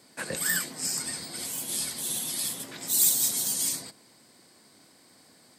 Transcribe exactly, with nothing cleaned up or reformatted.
అదే